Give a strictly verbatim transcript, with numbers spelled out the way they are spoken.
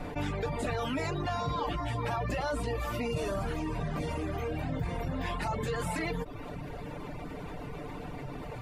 But tell me now, how does it feel? How does it